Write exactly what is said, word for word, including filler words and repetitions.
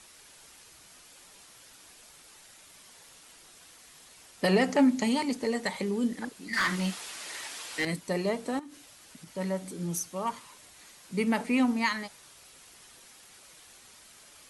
ثلاثة متهيألي ثلاثة حلوين أوي يعني. آه، ثلاثة، ثلاث مصباح بما فيهم يعني.